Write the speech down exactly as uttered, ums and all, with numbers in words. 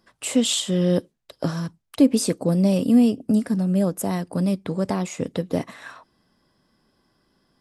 确实，呃，对比起国内，因为你可能没有在国内读过大学，对不对？